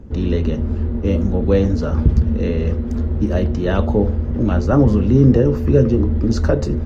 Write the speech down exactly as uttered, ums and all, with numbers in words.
dileke eh ngokwenza eh i-I D yakho ungazange uzulinde ufika nje ngesikhathi